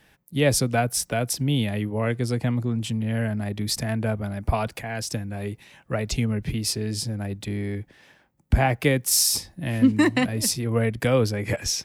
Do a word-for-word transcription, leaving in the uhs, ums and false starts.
Yeah, so that's that's me. I work as a chemical engineer, and I do stand-up, and I podcast, and I write humor pieces, and I do packets, and I see where it goes, I guess.